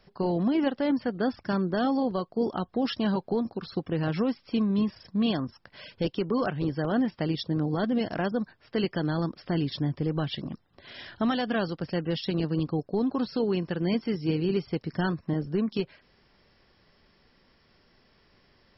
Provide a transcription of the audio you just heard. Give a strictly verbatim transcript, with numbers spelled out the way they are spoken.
Мы вяртаемся да скандалу вакол апошняга конкурсу прыгажосці «Міс Менск», які быў арганізаваны сталічнымі ўладамі разам з тэлеканалам «Сталічнае тэлебачанне». Амаль адразу пасля абвяшчэння вынікаў конкурсу ў інтэрнэце з'явіліся пікантныя здымкі